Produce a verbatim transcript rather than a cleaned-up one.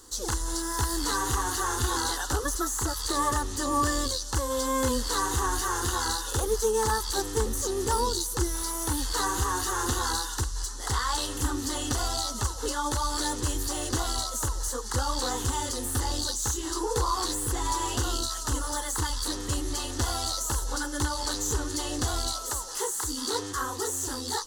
I promise myself that I'll do anything, anything at all for them to notice me. But I ain't complaining, we all wanna be famous, so go ahead and say what you wanna say. You know what it's like to be nameless, wanna know what your name is, cause see when I was younger